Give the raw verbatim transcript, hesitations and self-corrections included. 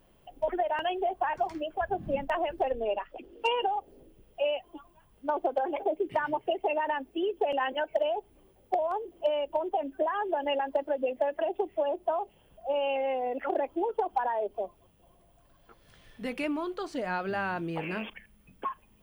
volverán a ingresar dos mil cuatrocientas enfermeras. Pero eh, nosotros necesitamos que se garantice el año tres con eh, contemplando en el anteproyecto de presupuesto eh, los recursos para eso. ¿De qué monto se habla, Mirna?